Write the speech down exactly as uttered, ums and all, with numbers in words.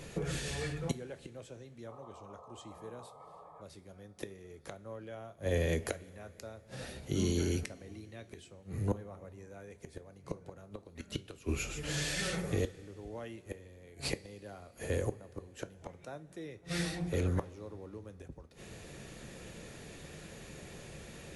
Y oleaginosas de invierno, que son las crucíferas, básicamente canola, eh, carinata y camelina, que son nuevas variedades que se van incorporando con distintos usos. Eh, el Uruguay eh, genera eh, una producción importante, el mayor volumen de exportación.